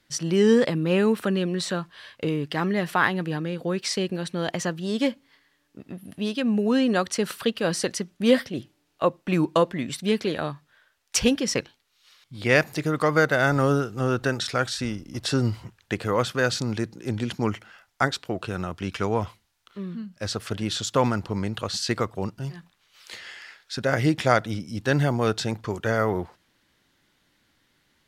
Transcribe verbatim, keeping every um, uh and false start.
ledet af mavefornemmelser, øh, gamle erfaringer, vi har med i rygsækken og sådan noget. Altså, vi er ikke, vi er ikke modige nok til at frigøre os selv til virkelig at blive oplyst, virkelig at tænke selv. Ja, det kan jo godt være, at der er noget, noget af den slags i, i tiden. Det kan jo også være sådan lidt en lille smule angstprovokerende at blive klogere. Mm-hmm. Altså, fordi så står man på mindre sikker grund, ikke? Ja. Så der er helt klart, i, i den her måde at tænke på, der er jo